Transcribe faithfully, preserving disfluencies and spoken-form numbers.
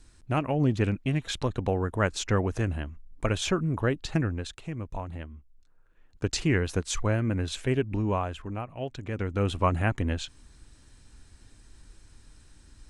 Not only did an inexplicable regret stir within him, but a certain great tenderness came upon him. The tears that swam in his faded blue eyes were not altogether those of unhappiness.